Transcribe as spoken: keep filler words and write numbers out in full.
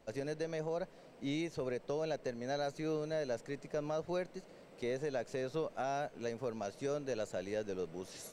de mejora y sobre todo en la terminal ha sido una de las críticas más fuertes, que es el acceso a la información de las salidas de los buses.